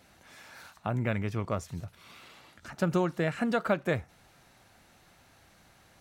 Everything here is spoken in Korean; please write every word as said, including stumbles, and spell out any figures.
안 가는 게 좋을 것 같습니다. 한참 더울 때, 한적할 때